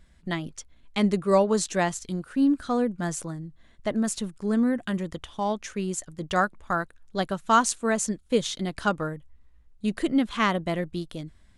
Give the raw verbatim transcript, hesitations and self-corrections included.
night, and the girl was dressed in cream-colored muslin that must have glimmered under the tall trees of the dark park like a phosphorescent fish in a cupboard. You couldn't have had a better beacon.